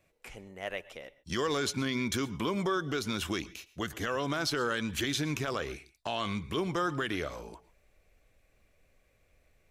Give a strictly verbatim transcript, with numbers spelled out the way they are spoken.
Connecticut. You're listening to Bloomberg Business Week with Carol Massar and Jason Kelly on Bloomberg Radio.